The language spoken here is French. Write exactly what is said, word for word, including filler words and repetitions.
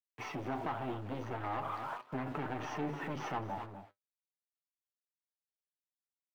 Ces appareils bizarres l'intéressaient puissamment.